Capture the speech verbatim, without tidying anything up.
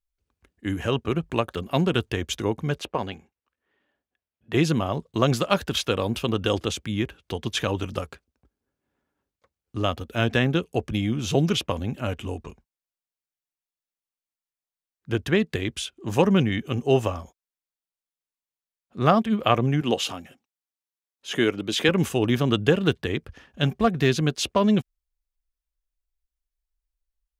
Uw helper plakt een andere tapestrook met spanning. Deze maal langs de achterste rand van de deltaspier tot het schouderdak. Laat het uiteinde opnieuw zonder spanning uitlopen. De twee tapes vormen nu een ovaal. Laat uw arm nu loshangen. Scheur de beschermfolie van de derde tape en plak deze met spanning